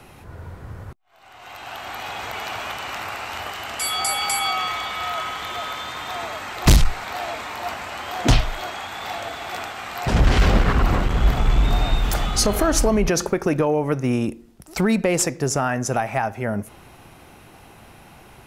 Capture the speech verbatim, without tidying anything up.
So first, let me just quickly go over the three basic designs that I have here in